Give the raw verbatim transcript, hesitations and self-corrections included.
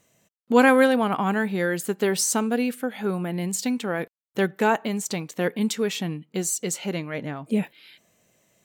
What I really want to honor here is that there's somebody for whom an instinct or a, their gut instinct, their intuition is is hitting right now. Yeah.